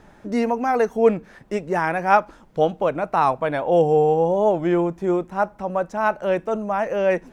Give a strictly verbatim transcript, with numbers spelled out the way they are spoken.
ดีมากๆเลยคุณอีกอย่างนะครับผมเปิดหน้าต่างออกไปเนี่ยโอ้โหวิวทิวทัศน์ธรรมชาติเอ่ยต้นไม้เอ่ย